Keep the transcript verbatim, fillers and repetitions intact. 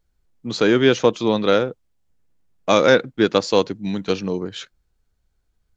Não sei, eu vi as fotos do André. Ah, é, devia estar só tipo muitas nuvens.